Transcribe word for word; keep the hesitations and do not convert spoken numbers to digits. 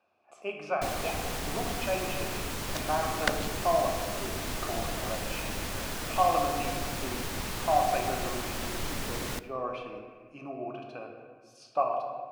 Exactly. Not changing about the Parliament is course correction. Parliament needs to pass a resolution with a majority in order to start